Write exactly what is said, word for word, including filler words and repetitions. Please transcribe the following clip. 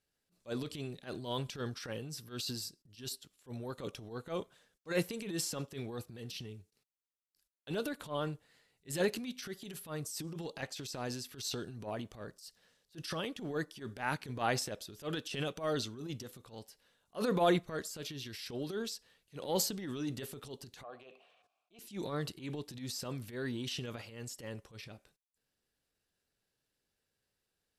by looking at long-term trends versus just from workout to workout, but I think it is something worth mentioning. Another con is that it can be tricky to find suitable exercises for certain body parts. So trying to work your back and biceps without a chin-up bar is really difficult. Other body parts such as your shoulders can also be really difficult to target if you aren't able to do some variation of a handstand push-up.